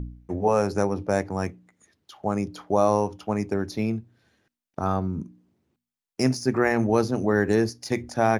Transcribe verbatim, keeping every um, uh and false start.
it was. That was back in like twenty twelve, twenty thirteen. Um, Instagram wasn't where it is. TikTok